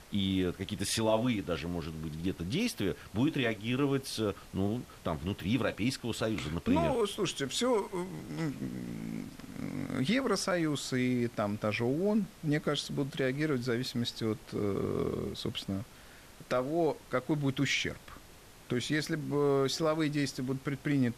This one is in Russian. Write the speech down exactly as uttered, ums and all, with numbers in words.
и какие-то силовые даже, может быть, где-то действия, будет реагировать, ну, там, внутри Европейского Союза, например? Ну, слушайте, все Евросоюз и там та же ООН, мне кажется, будут реагировать в зависимости от, собственно, того, какой будет ущерб. То есть, если бы силовые действия будут предприняты